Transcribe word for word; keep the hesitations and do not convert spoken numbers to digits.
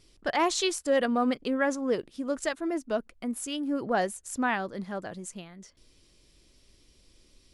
But as she stood a moment irresolute, he looked up from his book, and seeing who it was, smiled and held out his hand.